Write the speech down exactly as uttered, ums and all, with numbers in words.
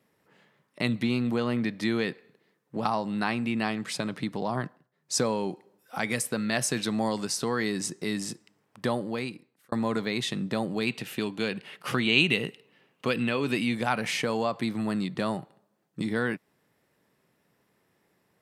and being willing to do it while ninety-nine percent of people aren't. So I guess the message, the moral of the story is, is don't wait for motivation. Don't wait to feel good. Create it, but know that you got to show up even when you don't. You heard it.